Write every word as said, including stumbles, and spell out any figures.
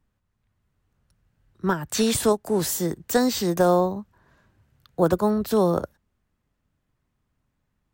马基说故事，真实的哦。我的工作